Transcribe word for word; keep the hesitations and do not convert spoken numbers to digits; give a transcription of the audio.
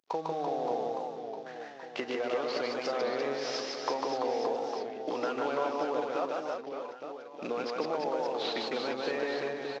como que llegar a los treinta es como una nueva pubertad, no es como simplemente